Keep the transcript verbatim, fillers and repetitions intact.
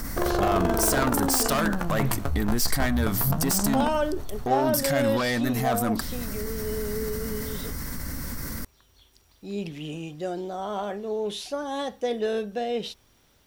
um, sounds that start like in this kind of distant, old kind of way, and then have them. Il lui donna l'eau sainte et le best.